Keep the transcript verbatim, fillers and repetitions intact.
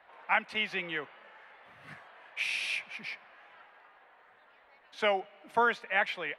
I'm teasing you. Shh, shh, shh. So first, actually,